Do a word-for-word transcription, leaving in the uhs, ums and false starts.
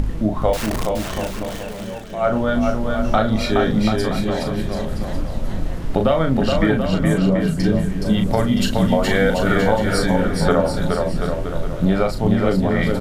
ucho, ucho, ucho. Parłem, ani się na co nie podałem grzbiet, i policzki moje rwący wzrok. Nie zasłoniłem mojej